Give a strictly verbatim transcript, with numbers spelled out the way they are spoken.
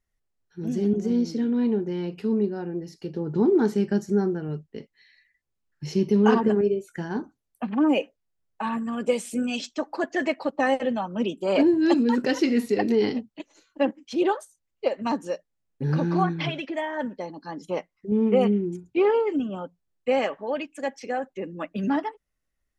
あのうん全然知らうん。ないので興味があるんですけど、どんな生活なんだろうって教えてもらっあのてもいいですか？はい。あのですね、一言で答えるのは無理で、うんうん、難しいですよね。うん、広すぎる、まず。うここは大ん。陸だみたいな感じで。うんで、うん。州によって法律が違うっていうのも未だに